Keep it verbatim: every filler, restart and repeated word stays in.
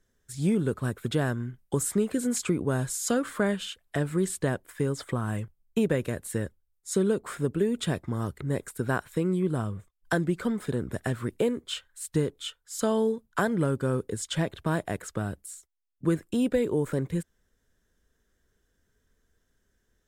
You look like the gem, or sneakers and streetwear so fresh, every step feels fly. eBay gets it. So look for the blue check mark next to that thing you love, and be confident that every inch, stitch, sole, and logo is checked by experts. With eBay Authenticity.